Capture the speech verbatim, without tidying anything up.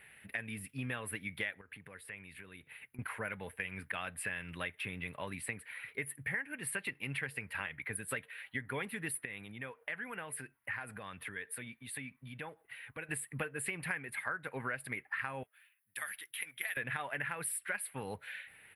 and these emails that you get where people are saying these really incredible things, godsend, life-changing, all these things. It's parenthood is such an interesting time because it's like you're going through this thing and, you know, everyone else has gone through it. So you, so you, you don't, but at this, but at the same time, it's hard to overestimate how dark it can get and how, and how stressful